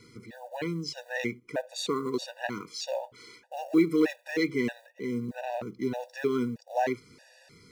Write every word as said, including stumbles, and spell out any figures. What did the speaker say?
of your wings, and they cut the sorrows in half. So uh, we believe big in, in uh, you know, doing life